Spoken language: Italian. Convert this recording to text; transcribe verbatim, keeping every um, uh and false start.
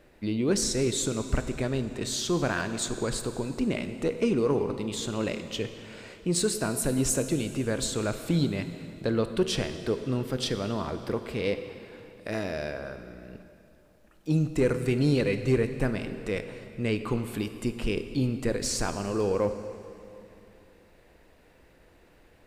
Gli U S A sono praticamente sovrani su questo continente e i loro ordini sono legge. In sostanza gli Stati Uniti verso la fine dell'Ottocento non facevano altro che eh, intervenire direttamente nei conflitti che interessavano loro.